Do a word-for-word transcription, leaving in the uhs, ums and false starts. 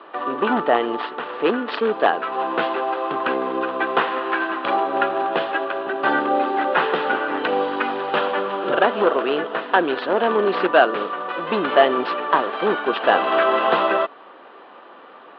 vint anys fent ciutat. Ràdio Rubí, emissora municipal. vint anys al teu costat.